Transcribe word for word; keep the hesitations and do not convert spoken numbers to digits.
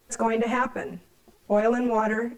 It's going to happen. Oil and water